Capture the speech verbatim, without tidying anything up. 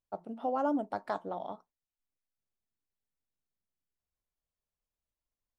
แบบเป็นเพราะว่าเราเหมือนประกาศหรอ